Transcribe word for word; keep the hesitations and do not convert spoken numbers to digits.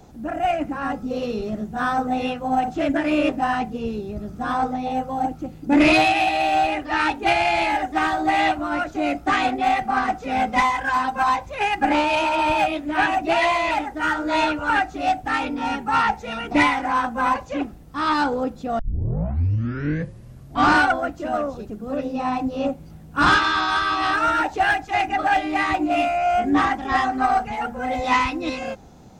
Бригадір, заливочі, бригадір, заливочі, бригадір, заливочі, та й не бачи, де робочі. Бригадір, заливочі, та й не бачи, де робочі. А у чо... А у чочик бур'яні, а у чочик бур'яні, на травноги бур'яні.